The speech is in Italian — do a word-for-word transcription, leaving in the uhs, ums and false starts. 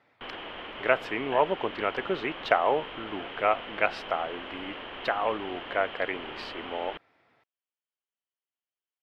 Grazie di nuovo, continuate così. Ciao Luca Gastaldi. Ciao Luca, carinissimo.